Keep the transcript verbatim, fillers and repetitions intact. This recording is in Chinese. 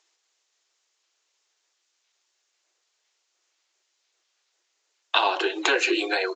啊，对，你这是应该有。